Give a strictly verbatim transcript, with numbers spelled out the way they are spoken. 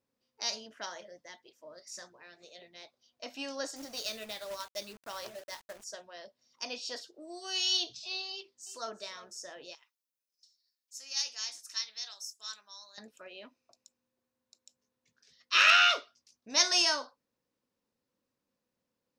And you probably heard that before somewhere on the internet. If you listen to the internet a lot, then you probably heard that from somewhere. And it's just, Ouija, slow down, so yeah. So yeah, guys, that's kind of it. I'll spawn them all in for you. Ah! Melio!